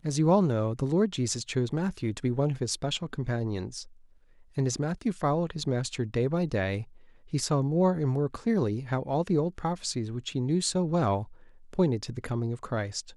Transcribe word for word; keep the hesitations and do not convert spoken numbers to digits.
As you all know, the Lord Jesus chose Matthew to be one of his special companions. And as Matthew followed his master day by day, he saw more and more clearly how all the old prophecies which he knew so well pointed to the coming of Christ.